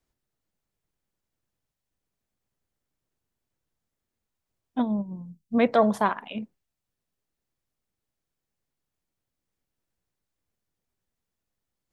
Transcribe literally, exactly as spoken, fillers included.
อืมไม่ตรงสาย